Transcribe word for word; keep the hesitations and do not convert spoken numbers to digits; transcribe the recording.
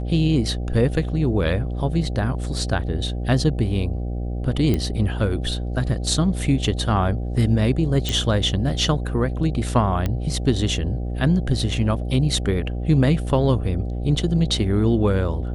He is perfectly aware of his doubtful status as a being, but is in hopes that at some future time there may be legislation that shall correctly define his position and the position of any spirit who may follow him into the material world.